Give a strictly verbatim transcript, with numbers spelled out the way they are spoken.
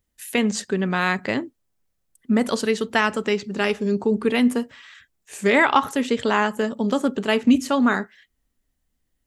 fans kunnen maken. Met als resultaat dat deze bedrijven hun concurrenten ver achter zich laten, omdat het bedrijf niet zomaar